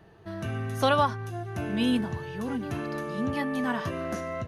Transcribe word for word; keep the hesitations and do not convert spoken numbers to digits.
それはミーナは夜になると人間になる。